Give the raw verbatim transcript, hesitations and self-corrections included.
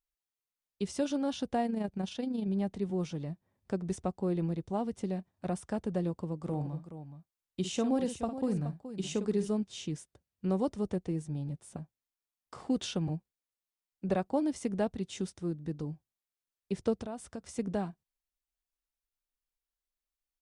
И все же наши тайные отношения меня тревожили, как беспокоили мореплавателя раскаты далекого грома. Еще море спокойно, еще горизонт чист, но вот-вот это изменится. К худшему. Драконы всегда предчувствуют беду. И в тот раз, как всегда,